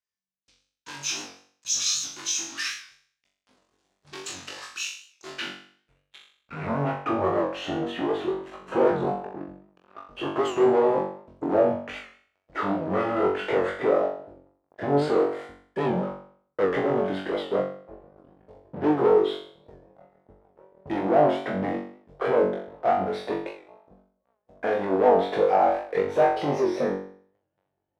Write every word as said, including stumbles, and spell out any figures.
Atenção, essas pessoas. Not to have since yourself. For example, the customer wants to manage Kafka himself in a Kubernetes cluster because he wants to be cloud agnostic and he wants to have exactly the same